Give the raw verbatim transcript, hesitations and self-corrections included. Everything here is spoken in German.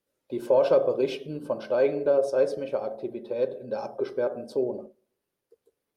Die Forscher berichten von steigender seismischer Aktivität in der abgesperrten Zone.